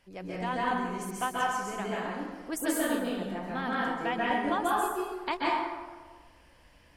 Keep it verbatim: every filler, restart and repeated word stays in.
Gli abitanti degli spazi siderali, questa domenica, Marte, Venere e Posti è